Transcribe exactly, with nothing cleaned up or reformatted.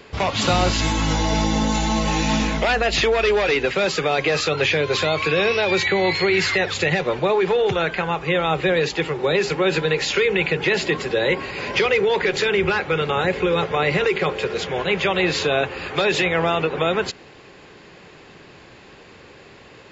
Pop stars. Right, that's Showaddy Waddy, the first of our guests on the show this afternoon. That was called Three Steps to Heaven. Well, we've all uh, come up here our various different ways. The roads have been extremely congested today. Johnny Walker, Tony Blackburn and I flew up by helicopter this morning. Johnny's uh, moseying around at the moment.